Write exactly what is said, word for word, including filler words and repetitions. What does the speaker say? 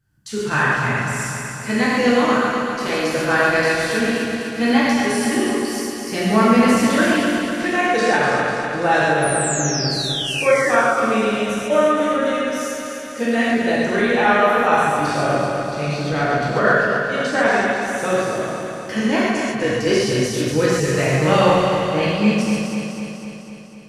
to podcasts. Connect the alarm. Change the podcast stream. Connect the snooze. Ten more minutes to dream. Connect the shower. Lather news. Sports talk, comedians, or movie reviews. Connect with that three-hour philosophy show. Change the driving to work. In traffic. So-so. Connect the dishes to voices that glow. Thank you.